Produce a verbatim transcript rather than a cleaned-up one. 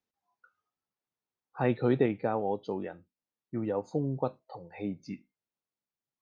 係佢哋教我做人要有風骨同氣節